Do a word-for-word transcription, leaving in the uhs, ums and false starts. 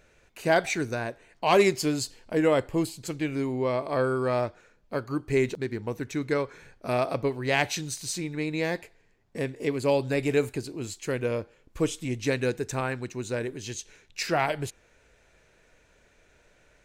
capture that. Audiences, I know I posted something to uh, our uh, our group page maybe a month or two ago uh, about reactions to Seeing Maniac, and it was all negative because it was trying to push the agenda at the time, which was that it was just try.